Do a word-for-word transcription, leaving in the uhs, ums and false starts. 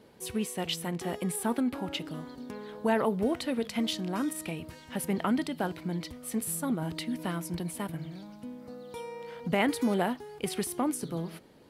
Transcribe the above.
Research Centre in southern Portugal, where a water retention landscape has been under development since summer two thousand seven. Bernd Muller is responsible